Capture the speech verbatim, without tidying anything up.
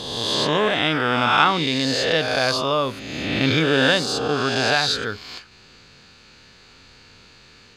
anger and abounding in steadfast love, and he relents over disaster.